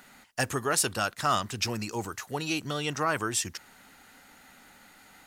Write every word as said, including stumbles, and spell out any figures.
at Progressive dot com to join the over twenty-eight million drivers who